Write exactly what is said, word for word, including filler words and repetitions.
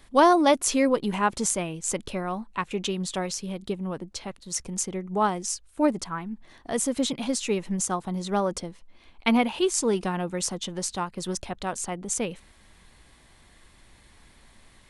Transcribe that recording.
"Well, let's hear what you have to say," said Carol, after James Darcy had given what the detectives considered was, for the time, a sufficient history of himself and his relative, and had hastily gone over such of the stock as was kept outside the safe.